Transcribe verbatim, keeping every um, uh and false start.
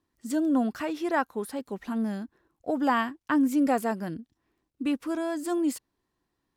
जों नंखाय हिराखौ सायख'फ्लाङो, अब्ला आं जिंगा जागोन। बेफोरो जोंनि